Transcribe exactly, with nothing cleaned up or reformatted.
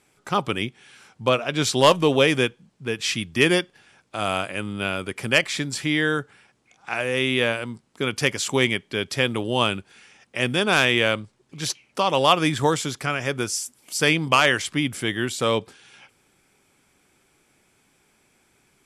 company. But I just love the way that, that she did it uh, and uh, the connections here. I, uh, I'm going to take a swing at uh, ten to one. And then I um, just thought a lot of these horses kind of had the same buyer speed figures. So